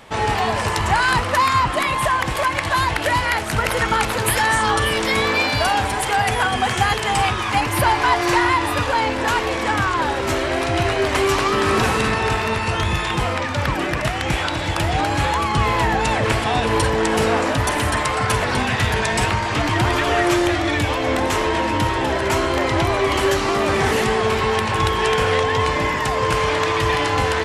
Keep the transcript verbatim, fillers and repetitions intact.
John Crab takes home twenty-five grand, splits it amongst themselves. Rose is going home with nothing. Thanks so much, guys, for playing Doggy Dog.